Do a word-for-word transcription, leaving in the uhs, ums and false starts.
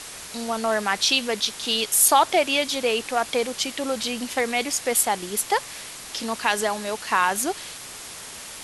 uma normativa de que só teria direito a ter o título de enfermeiro especialista, que no caso é o meu caso,